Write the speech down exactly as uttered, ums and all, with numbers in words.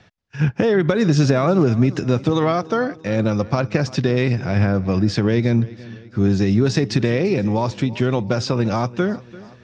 Hey, everybody, this is Alan with Meet the Thriller Author. And on the podcast today, I have Lisa Reagan, who is a U S A Today and Wall Street Journal bestselling author.